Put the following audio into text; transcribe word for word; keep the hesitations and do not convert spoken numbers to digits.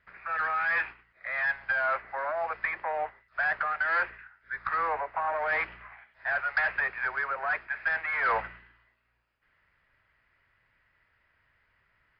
Sunrise, and uh, for all the people back on Earth, the crew of Apollo eight has a message that we would like to send to you.